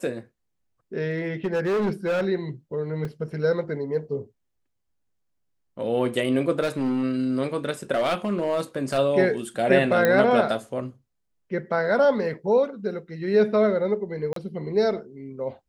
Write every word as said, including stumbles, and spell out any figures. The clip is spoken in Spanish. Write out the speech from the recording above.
Eh, ingeniería industrial y por mi especialidad de mantenimiento. Oh, ya, ¿y no encontraste, no encontraste trabajo? ¿No has pensado Que, buscar que en alguna pagara, plataforma? que pagara mejor de lo que yo ya estaba ganando con mi negocio familiar, no.